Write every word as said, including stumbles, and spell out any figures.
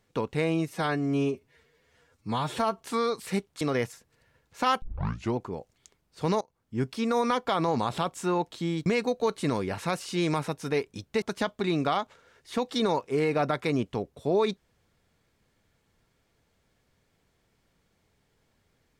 と店員さんに摩擦設置のです。さあ、ジョークを。その雪の中の摩擦を聞いて、目心地の優しい摩擦で言ってたチャップリンが、初期の映画だけにとこう言って、